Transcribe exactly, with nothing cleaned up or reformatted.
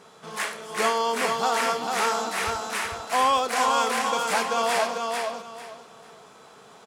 یا محمد عالم به فدا